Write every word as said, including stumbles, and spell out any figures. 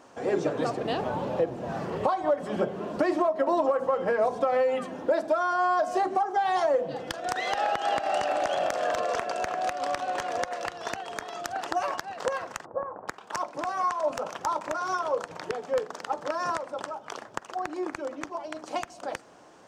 Here we go. Hi, you ready for this? Please welcome all the way from here off stage, Mister Sid Bowman! Applause! Applause! Yeah, good. Applause! Applause! What are you doing? You've got your text message.